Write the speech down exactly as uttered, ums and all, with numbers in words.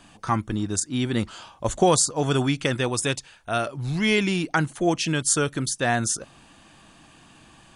company this evening. Of course, over the weekend, there was that uh, really unfortunate circumstance